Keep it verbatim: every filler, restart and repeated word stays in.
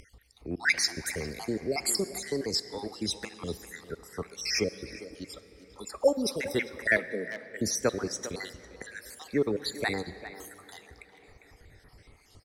Lexington, and Lexington has always been my favorite from the show. He's, he's always my favorite character, and still is tonight. You're a fan.